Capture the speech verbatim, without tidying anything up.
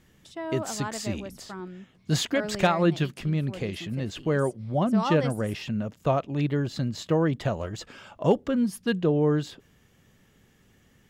it succeeds. The Scripps College of Communication is where one so generation of thought leaders and storytellers opens the doors